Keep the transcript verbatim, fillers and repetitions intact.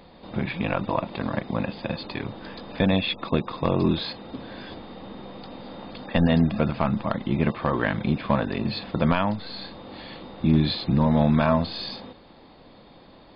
pushing it on the left and right when it says to. Finish, click close, and then for the fun part, you get to program each one of these. For the mouse, use normal mouse